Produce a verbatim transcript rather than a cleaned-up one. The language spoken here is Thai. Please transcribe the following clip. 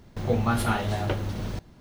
ผมมาสายแล้ว